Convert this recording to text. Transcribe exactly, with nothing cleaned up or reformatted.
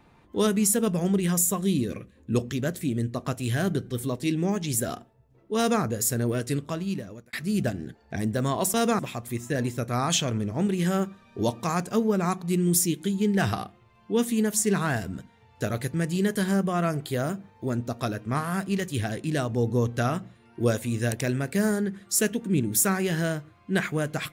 وبسبب عمرها الصغير لقبت في منطقتها بالطفلة المعجزة. وبعد سنوات قليلة وتحديدا عندما أصبحت في الثالثة عشر من عمرها وقعت أول عقد موسيقي لها. وفي نفس العام تركت مدينتها بارانكيا وانتقلت مع عائلتها إلى بوغوتا، وفي ذاك المكان ستكمل سعيها نحو تحقيق